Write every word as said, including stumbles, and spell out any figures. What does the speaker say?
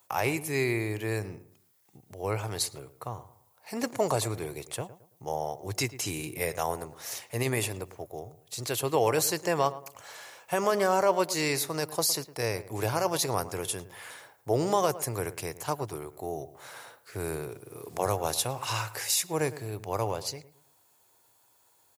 아이들은 뭘 하면서 놀까? 핸드폰 가지고 놀겠죠? 뭐 오티티에 나오는 애니메이션도 보고. 진짜 저도 어렸을 때 막 할머니 할아버지 손에 컸을 때 우리 할아버지가 만들어준 목마 같은 거 이렇게 타고 놀고, 그 뭐라고 하죠? 아, 그 시골에 그 뭐라고 하지?